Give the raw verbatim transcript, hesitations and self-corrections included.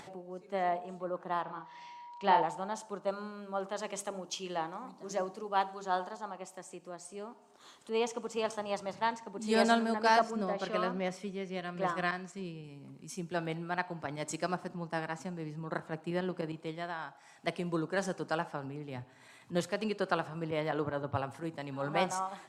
pogut involucrar-me. Clar, les dones portem moltes aquesta motxilla, no? Us heu trobat vosaltres amb aquesta situació? Tu deies que potser ja els tenies més grans, que potser ja és una mica punt d'això. Jo en el meu cas no, perquè les meves filles ja eren més grans i simplement m'han acompanyat. Sí que m'ha fet molta gràcia, m'he vist molt reflectida en el que ha dit ella de que involucres a tota la família. No és que tingui tota la família allà a l'obrador pelant fruita, ni molt menys,